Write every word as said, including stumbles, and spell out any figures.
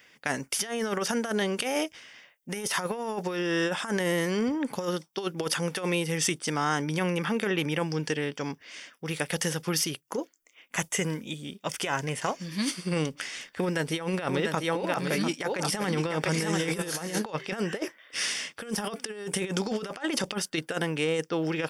그러니까 디자이너로 산다는 게 내 작업을 하는 것도 뭐 장점이 될 수 있지만 민영님, 한결님 이런 분들을 좀 우리가 곁에서 볼 수 있고 같은 이 업계 안에서 그분들한테 영감을 받고 영감을 받고 약간 이상한 영감을 약간 받는 얘기를 많이 한 것 같긴 한데 그런 작업들을 되게 누구보다 빨리 접할 수도 있다는 게 또 우리가